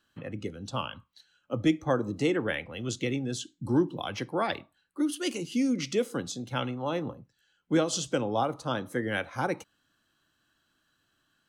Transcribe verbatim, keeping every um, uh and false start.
at a given time. A big part of the data wrangling was getting this group logic right. Groups make a huge difference in counting line length. We also spent a lot of time figuring out how to